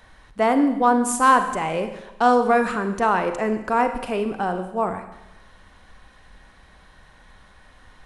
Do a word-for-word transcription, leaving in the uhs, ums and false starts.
Then, one sad day, Earl Rohan died and Guy became Earl of Warwick.